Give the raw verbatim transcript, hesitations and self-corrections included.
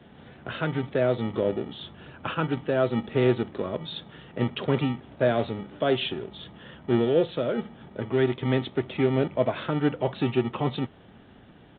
one hundred thousand goggles, one hundred thousand pairs of gloves and twenty thousand face shields. We will also agree to commence procurement of one hundred oxygen concentrators.